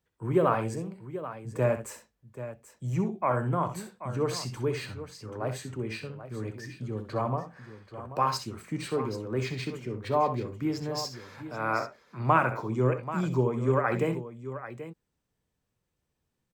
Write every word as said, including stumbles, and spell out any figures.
realizing, realizing that that you are not you are your, not situation, your situation, your life situation, life your ex situation, your drama, your, drama, your past, your future, past, your relationships, your job, your business, your business uh, Marco, your Marco, ego, your, your identity. Your identity.